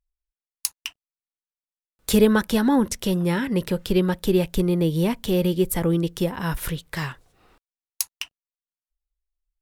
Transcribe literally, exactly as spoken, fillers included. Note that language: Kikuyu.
Kĩrĩma kĩa Mount Kenya nĩkĩo kĩrĩma kĩrĩa kĩnene gĩa kerĩ gĩtarũ-inĩ kĩa Afrika.